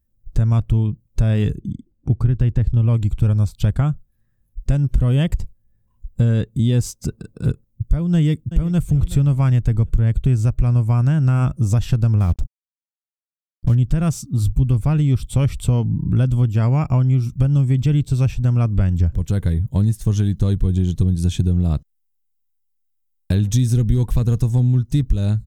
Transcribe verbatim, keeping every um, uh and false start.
tematu tej ukrytej technologii, która nas czeka, ten projekt jest pełne, pełne funkcjonowanie tego projektu jest zaplanowane na za siedem lat. Oni teraz zbudowali już coś, co ledwo działa, a oni już będą wiedzieli, co za siedem lat będzie. Poczekaj, oni stworzyli to i powiedzieli, że to będzie za siedem lat. L G zrobiło kwadratową multiplę